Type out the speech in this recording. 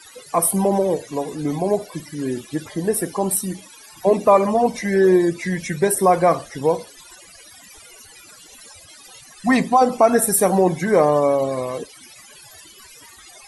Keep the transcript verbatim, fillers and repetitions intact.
à ce moment, le moment que tu es déprimé, c'est comme si mentalement tu es, tu, tu baisses la garde, tu vois. Oui, pas, pas nécessairement dû à,